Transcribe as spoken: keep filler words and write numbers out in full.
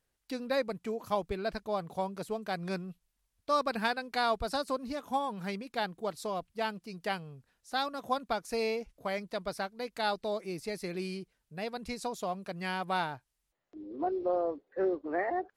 จึงได้บรรจุเข้าเป็นรัฐกรของกระทรวงการเงินต่อปัญหาดังกล่าวประชาชนเรียกร้องให้มีการกวดสอบอย่างจริงจังชาวนครปากเซแขวงจำปาสักได้กล่าวต่อเอเชียเสรีในวันที่ยี่สิบสองกันยาว่ามันบ่ถูกแล้ว